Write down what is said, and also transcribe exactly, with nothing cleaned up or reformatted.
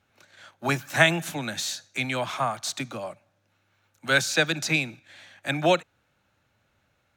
with thankfulness in your hearts to God. Verse seventeen, and what